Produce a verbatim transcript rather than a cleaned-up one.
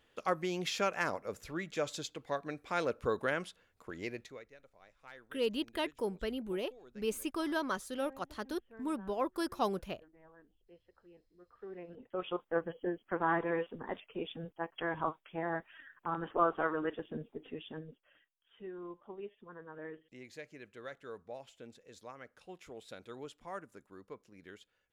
are being shut out of three Justice Department pilot programs created to identify high risk credit card কোম্পানীবোৰে বেছিকৈ লোৱা মাচুলৰ কথাটোত মোৰ বৰকৈ খং উঠে basically recruiting social services providers in the education sector, healthcare, um, as well as our religious institutions to police one another's. The executive director of Boston's Islamic Cultural Center was part of the group of leaders